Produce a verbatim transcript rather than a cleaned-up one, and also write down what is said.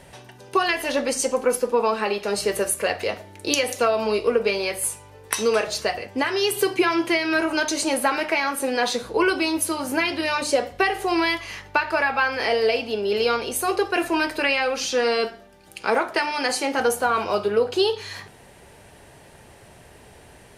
Polecę, żebyście po prostu powąchali tą świecę w sklepie. I jest to mój ulubieniec numer cztery. Na miejscu piątym, równocześnie zamykającym naszych ulubieńców, znajdują się perfumy Paco Rabanne Lady Million i są to perfumy, które ja już yy, rok temu na święta dostałam od Luki.